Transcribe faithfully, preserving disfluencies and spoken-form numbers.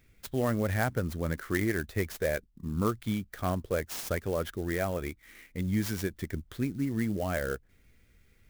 exploring what happens when a creator takes that murky, complex psychological reality and uses it to completely rewire